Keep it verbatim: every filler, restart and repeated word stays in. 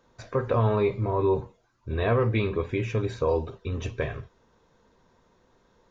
Export-only model, never being officially sold in Japan.